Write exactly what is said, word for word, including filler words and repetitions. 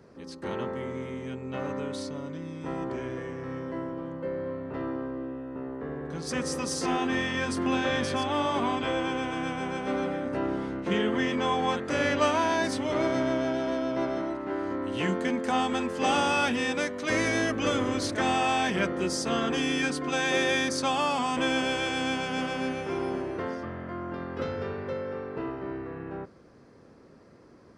It's gonna be another sunny day, 'cause it's the sunniest place on earth. Here we know what daylight's worth. You can come and fly in a clear blue sky at the sunniest place on earth.